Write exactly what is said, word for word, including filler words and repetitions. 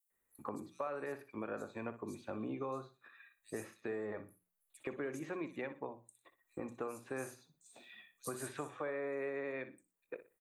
con mis padres, que me relaciono con mis amigos, este, que priorizo mi tiempo. Entonces, pues eso fue